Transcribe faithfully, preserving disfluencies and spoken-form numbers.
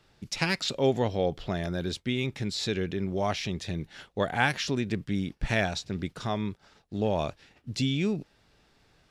The tax overhaul plan that is being considered in Washington were actually to be passed and become law, do you